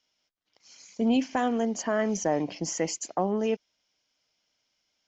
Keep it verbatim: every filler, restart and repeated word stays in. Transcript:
The Newfoundland time zone consists only of